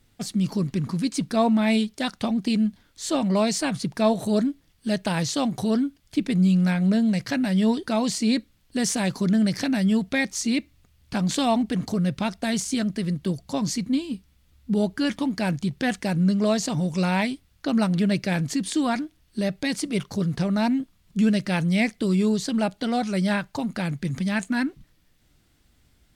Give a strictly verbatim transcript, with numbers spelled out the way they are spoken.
มีคนเป็นโควิด สิบเก้า ใหม่จากท้องถิ่นสองร้อยสามสิบเก้าคนและตายสองคนที่เป็นหญิงนางหนึ่งในขั้นอายุเก้าสิบและชายคนหนึ่งในขั้นอายุแปดสิบทั้งสองเป็นคนในภาคใต้เสียงตะวันตกของซิดนีย์บ่เกิดของการติดแปดกันหนึ่งร้อยยี่สิบหกรายกำลังอยู่ในการสืบสวนและแปดสิบเอ็ดคนเท่านั้นอยู่ในการแยกตัวอยู่สำหรับตลอดระยะของการเป็นพยาธินั้น